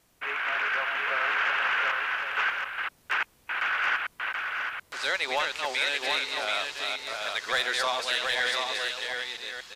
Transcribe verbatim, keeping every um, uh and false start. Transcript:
Is there any one community uh, in the greater Salisbury area?